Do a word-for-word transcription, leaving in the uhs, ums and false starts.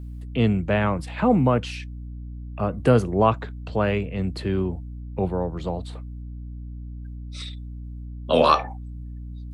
in bounds. How much uh, does luck play into overall results? A lot.